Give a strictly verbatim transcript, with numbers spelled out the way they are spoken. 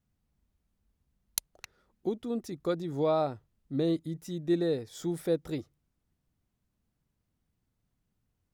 Utun ti Cote d'Ivoire mey iti délai sous-fêterie.